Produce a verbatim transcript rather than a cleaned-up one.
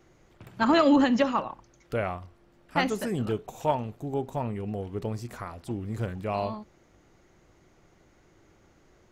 然后用无痕就好了。对啊，它就是你的矿 ，Google 矿有某个东西卡住，你可能就要。哦